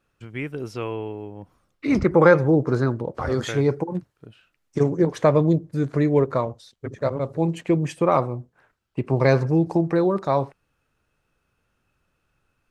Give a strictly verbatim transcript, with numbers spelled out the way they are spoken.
bebidas ou... E tipo o Red Bull, por exemplo. Opá, eu Ok, cheguei a ponto. pois. Eu, eu gostava muito de pre-workout. Eu chegava a pontos que eu misturava. Tipo um Red Bull com pre-workout.